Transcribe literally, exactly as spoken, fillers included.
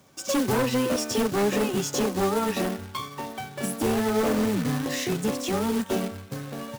Из чего же, из чего же, из чего же сделаны наши девчонки?